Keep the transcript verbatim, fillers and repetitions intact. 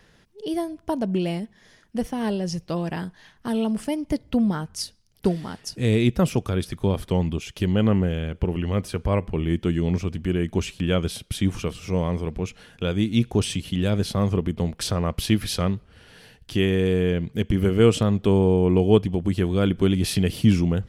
Ήταν πάντα μπλε, δεν θα άλλαζε τώρα, αλλά μου φαίνεται too much. Too much. Ε, ήταν σοκαριστικό αυτό όντως και εμένα με προβλημάτισε πάρα πολύ το γεγονός ότι πήρε είκοσι χιλιάδες ψήφους αυτός ο άνθρωπος. Δηλαδή είκοσι χιλιάδες άνθρωποι τον ξαναψήφισαν και επιβεβαίωσαν το λογότυπο που είχε βγάλει που έλεγε «Συνεχίζουμε».